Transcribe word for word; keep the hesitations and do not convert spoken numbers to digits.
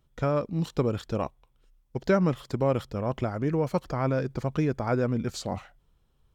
كمختبر اختراق، وبتعمل اختبار اختراق لعميل ووافقت على اتفاقية عدم الإفصاح.